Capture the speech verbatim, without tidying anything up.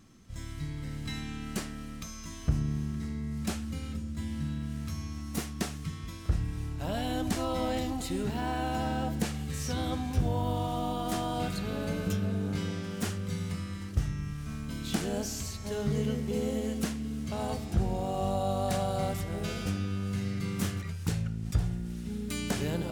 I'm going to have some water, just a little bit of water. Then